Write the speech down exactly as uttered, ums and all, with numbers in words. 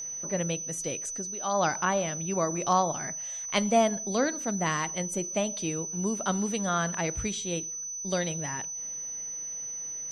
We're going to make mistakes because we all are. I am, you are, we all are. And then learn from that and say, thank you, move. I'm moving on. I appreciate learning that.